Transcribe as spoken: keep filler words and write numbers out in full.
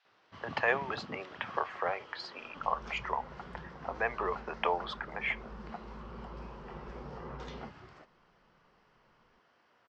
The town was named for Frank C. Armstrong, a member of the Dawes Commission.